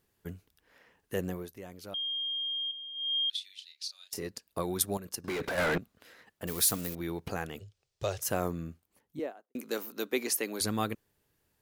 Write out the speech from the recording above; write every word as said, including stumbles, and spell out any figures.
Then there was the anxiety. I was hugely excited. I always wanted to be a parent, and it was something we were planning. But um, yeah, I think the the biggest thing was, am I going